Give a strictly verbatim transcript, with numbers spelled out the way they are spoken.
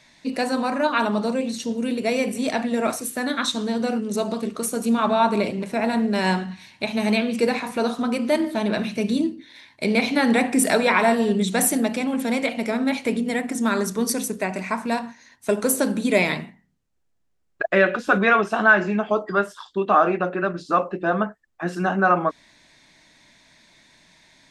كذا مرة على مدار الشهور اللي جاية دي قبل رأس السنة عشان نقدر نظبط القصة دي مع بعض، لأن فعلا آه، احنا هنعمل كده حفلة ضخمة جدا، فهنبقى محتاجين ان احنا نركز قوي على ال- مش بس المكان والفنادق، احنا كمان محتاجين نركز مع السبونسرز بتاعت الحفلة. فالقصة كبيرة يعني. هي قصه كبيره، بس احنا عايزين نحط بس خطوط عريضه كده بالظبط، فاهمه؟ بحيث ان احنا لما